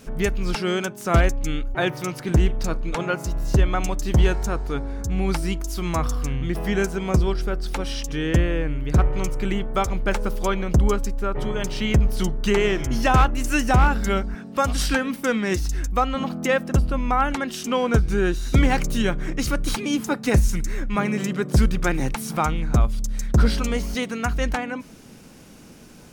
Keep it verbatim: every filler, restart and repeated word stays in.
Wir hatten so schöne Zeiten, als wir uns geliebt hatten und als ich dich immer motiviert hatte, Musik zu machen. Mir fiel es immer so schwer zu verstehen. Wir hatten uns geliebt, waren beste Freunde und du hast dich dazu entschieden zu gehen. Ja, diese Jahre waren so schlimm für mich, waren nur noch die Hälfte des normalen Menschen ohne dich. Merk dir, ich werd dich nie vergessen, meine Liebe zu dir war nicht zwanghaft. Kuschel mich jede Nacht in deinem